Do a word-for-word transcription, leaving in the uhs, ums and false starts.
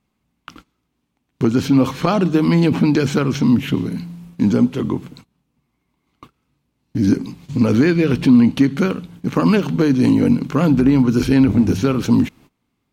wo das noch vor der Minion von der Sarasa Mishuwe, in seinem Taguf. Und als er wäre in den Kippur, ich frage nicht bei den Jungen, ich frage den, wo das eine von der Sarasa Mishuwe,